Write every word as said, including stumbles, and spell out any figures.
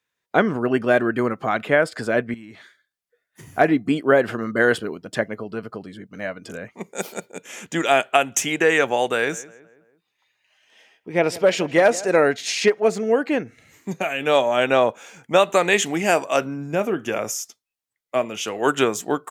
I'm really glad we're doing a podcast because I'd be I'd be beat red from embarrassment with the technical difficulties we've been having today. Dude, on, on T-Day of all days? We got a special guest and our shit wasn't working. I know, I know. Meltdown Nation, we have another guest on the show. We're just, we're